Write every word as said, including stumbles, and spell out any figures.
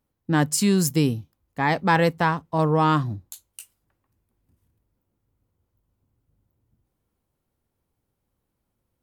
na Tuesday ka anyị kparịta ọrụ ahụ.